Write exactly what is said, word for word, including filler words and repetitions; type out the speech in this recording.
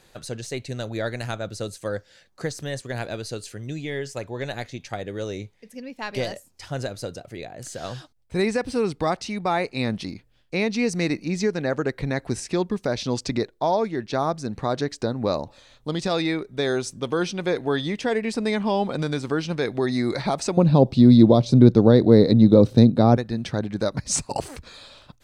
So just stay tuned that we are going to have episodes for Christmas. We're going to have episodes for New Year's. Like, we're going to actually try to really it's going to be fabulous. Get tons of episodes out for you guys. So today's episode is brought to you by Angie. Angie has made it easier than ever to connect with skilled professionals to get all your jobs and projects done well. Let me tell you, there's the version of it where you try to do something at home, and then there's a version of it where you have someone help you, you watch them do it the right way, and you go, thank God I didn't try to do that myself.